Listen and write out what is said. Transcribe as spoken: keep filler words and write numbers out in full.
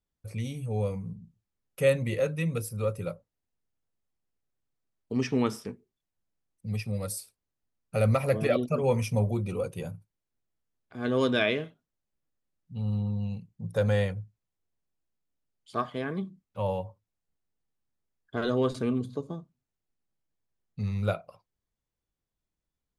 ليه هو كان بيقدم بس دلوقتي لا. ومش ممثل. ومش ممثل. هلمح لك ليه اكتر، وهل هو مش موجود دلوقتي يعني. هل هو داعية؟ مم... تمام. صح يعني. اه. هل هو سمير مصطفى؟ مم... لا.